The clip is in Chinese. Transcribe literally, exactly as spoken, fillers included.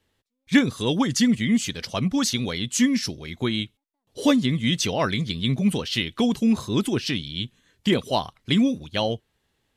任何未经允许的传播行为均属违规。欢迎与九二零影音工作室沟通合作事宜，电话零五五幺